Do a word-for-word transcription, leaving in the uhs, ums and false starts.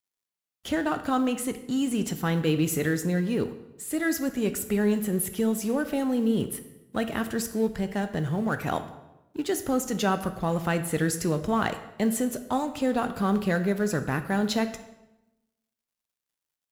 Care dot com makes it easy to find babysitters near you. Sitters with the experience and skills your family needs, like after-school pickup and homework help. You just post a job for qualified sitters to apply, and since all Care dot com caregivers are background checked,